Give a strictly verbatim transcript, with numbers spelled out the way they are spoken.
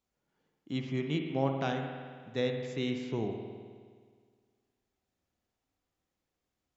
If you need more time, then say so.